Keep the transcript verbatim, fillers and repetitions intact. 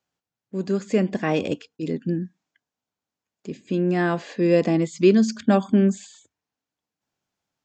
wodurch sie ein Dreieck bilden. Die Finger auf Höhe deines Venusknochens.